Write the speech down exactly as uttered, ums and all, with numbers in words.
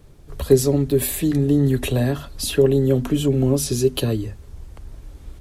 Présente de fines lignes claires, surlignant plus ou moins ses écailles.